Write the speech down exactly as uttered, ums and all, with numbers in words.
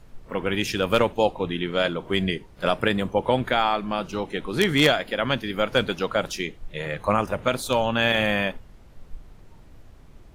progredisci davvero poco di livello, quindi te la prendi un po' con calma, giochi e così via. È chiaramente divertente giocarci eh, con altre persone,